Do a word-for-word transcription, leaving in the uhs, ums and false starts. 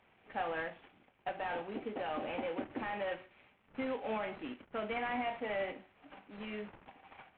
color about a week ago, and it was kind of too orangey. So then I had to use